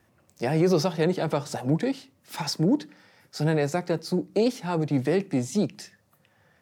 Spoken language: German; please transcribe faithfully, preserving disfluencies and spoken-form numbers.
Ja, Jesus sagt ja nicht einfach, sei mutig, fass Mut, sondern er sagt dazu, ich habe die Welt besiegt.